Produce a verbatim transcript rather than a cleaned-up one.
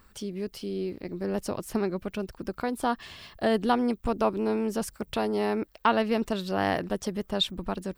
Beauty jakby lecą od samego początku do końca. Dla mnie podobnym zaskoczeniem, ale wiem też, że dla ciebie też, bo bardzo